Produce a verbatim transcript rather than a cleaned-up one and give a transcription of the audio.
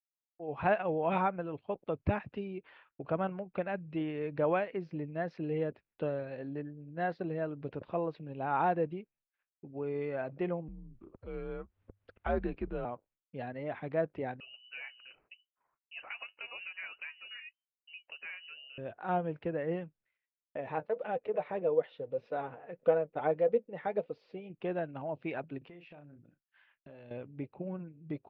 وه- وهعمل الخطة بتاعتي. وكمان ممكن ادي جوائز للناس اللي هي تت... للناس اللي هي بتتخلص من العادة دي، وادي لهم آه، حاجة كده، يعني ايه حاجات يعني. آه، اعمل كده ايه. آه، هتبقى كده حاجة وحشة، بس ع- كانت عجبتني حاجة في الصين كده، ان هو في ابلكيشن بيكون بيكون